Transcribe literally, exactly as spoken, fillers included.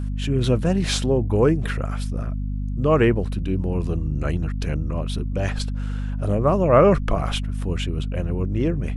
She was a very slow-going craft, that, not able to do more than nine or ten knots at best, and another hour passed before she was anywhere near me.